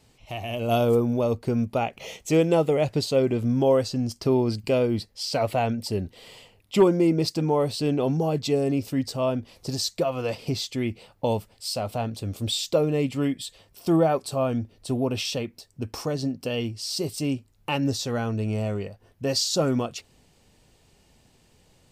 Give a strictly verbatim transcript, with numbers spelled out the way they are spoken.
Hello and welcome back to another episode of Morrison's Tours Goes Southampton. Join me, Mister Morrison, on my journey through time to discover the history of Southampton, from Stone Age roots throughout time to what has shaped the present day city and the surrounding area. There's so much